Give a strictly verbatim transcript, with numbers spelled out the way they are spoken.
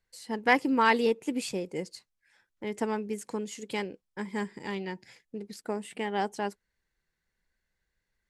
Yani belki maliyetli bir şeydir. Hani tamam biz konuşurken aynen. Hani biz konuşurken rahat rahat